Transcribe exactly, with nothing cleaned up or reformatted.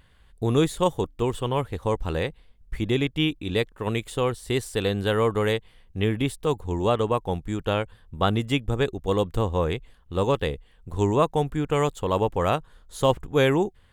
ঊনৈশ শ সত্তৰ চনৰ শেষৰ ফালে ফিডেলিটি ইলেক্ট্ৰনিকছৰ চেছ চেলেঞ্জাৰৰ দৰে নিৰ্দিষ্ট ঘৰুৱা দবা কম্পিউটাৰ বাণিজ্যিকভাৱে উপলব্ধ হয়, লগতে ঘৰুৱা কম্পিউটাৰত চলাব পৰা ছফ্টৱেৰও